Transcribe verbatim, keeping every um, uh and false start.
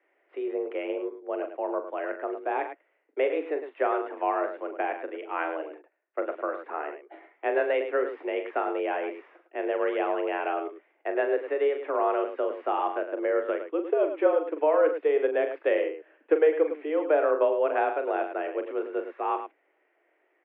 season game when a former player comes back, maybe since John Tavares went back to the island for the first time. And then they threw snakes on the ice, and they were yelling at him. And then the city of Toronto is so soft that the mayor's like, let's have John Tavares stay the next day to make him feel better about what happened last night, which was the soft